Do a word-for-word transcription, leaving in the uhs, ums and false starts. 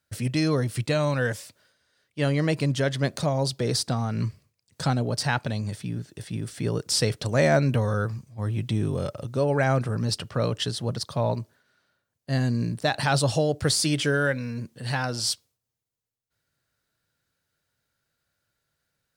if you do or if you don't, or if, you know, you're making judgment calls based on kind of what's happening. If you if you feel it's safe to land, or or you do a, a go around or a missed approach is what it's called, and that has a whole procedure, and it has